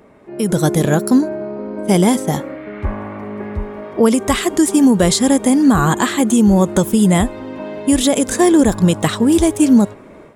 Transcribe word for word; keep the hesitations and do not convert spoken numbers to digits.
اضغط الرقم ثلاثة. وللتحدث مباشرة مع أحد موظفينا يرجى إدخال رقم التحويلة المطلوب.